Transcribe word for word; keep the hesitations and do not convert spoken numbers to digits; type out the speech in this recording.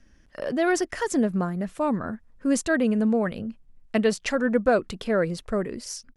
Uh, there is a cousin of mine, a farmer, who is starting in the morning, and has chartered a boat to carry his produce.